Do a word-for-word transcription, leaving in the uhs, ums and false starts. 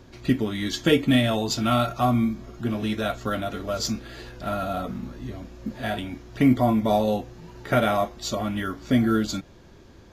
people who use fake nails, and I, I'm going to leave that for another lesson. Um, you know, adding ping pong ball cutouts on your fingers and